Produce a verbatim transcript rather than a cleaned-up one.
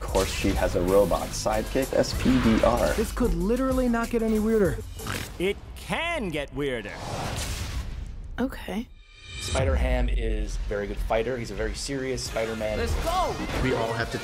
Of course, she has a robot sidekick, S P D R. This could literally not get any weirder. It can get weirder. Okay. Spider-Ham is a very good fighter. He's a very serious Spider-Man. Let's go! We all have to